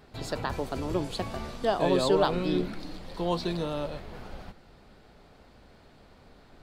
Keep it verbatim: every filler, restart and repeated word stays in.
其實大部分我都唔識嘅，因為我好少留意。歌星啊！